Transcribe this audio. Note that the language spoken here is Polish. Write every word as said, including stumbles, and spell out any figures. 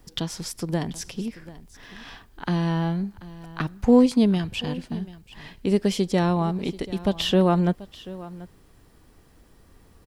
z czasów studenckich, a później miałam przerwę i tylko siedziałam i, i patrzyłam na